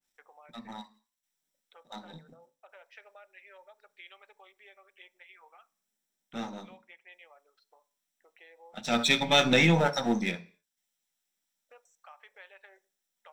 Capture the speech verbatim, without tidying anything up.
अक्षय कुमार से, तो पता नहीं बताऊं, अगर अक्षय कुमार नहीं होगा, मतलब तीनों में से कोई भी एक एक नहीं होगा तो लोग देखने नहीं वाले उसको, क्योंकि वो अच्छा अक्षय कुमार नहीं होगा ऐसा बोल दिया। काफी पहले से